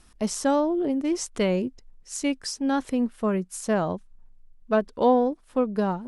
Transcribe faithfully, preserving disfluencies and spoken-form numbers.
A soul in this state seeks nothing for itself, but all for God.